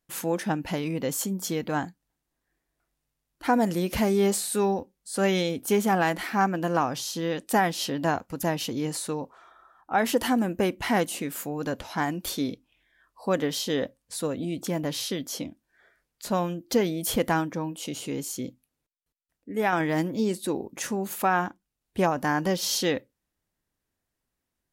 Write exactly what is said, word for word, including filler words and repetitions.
福传培育的新阶段。他们离开耶稣，所以接下来他们的老师暂时的不再是耶稣，而是他们被派去服务的团体，或者是所遇见的事情，从这一切当中去学习。两人一组出发，表达的是